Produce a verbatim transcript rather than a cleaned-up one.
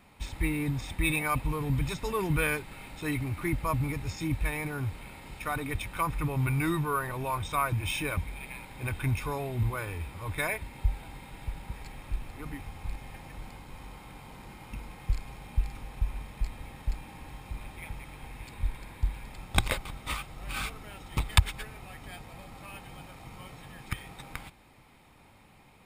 speed, speeding up a little bit, just a little bit, so you can creep up and get the sea painter and try to get you comfortable maneuvering alongside the ship in a controlled way, okay? You'll be